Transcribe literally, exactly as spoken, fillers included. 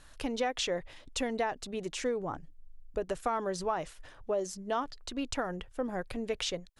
conjecture turned out to be the true one, but the farmer's wife was not to be turned from her conviction.